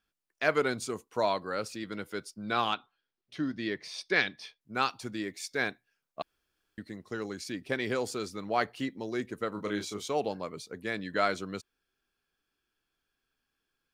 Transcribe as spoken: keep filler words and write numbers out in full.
evidence of progress, even if it's not to the extent, not to the extent uh, you can clearly see. Kenny Hill says, then why keep Malik if everybody is so sold on Levis? Again, you guys are missing.